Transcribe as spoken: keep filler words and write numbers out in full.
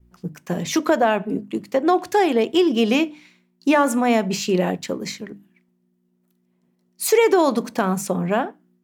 büyüklükte, şu kadar büyüklükte nokta ile ilgili yazmaya bir şeyler çalışırlar. Süre dolduktan sonra